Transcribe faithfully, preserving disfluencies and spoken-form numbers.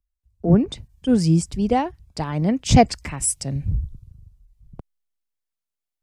Und du siehst wieder deinen Chatkasten.